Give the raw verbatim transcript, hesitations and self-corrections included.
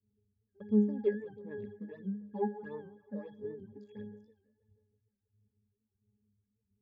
A person gets into an accident, falls down, falls ill, is stressed.